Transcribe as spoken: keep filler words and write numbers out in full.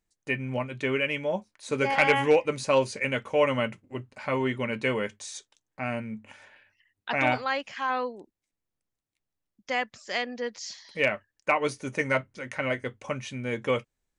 didn't want to do it anymore. So they yeah. kind of wrote themselves in a corner and went, how are we going to do it? And I uh, don't like how Debs ended. Yeah, that was the thing that kind of like a punch in the gut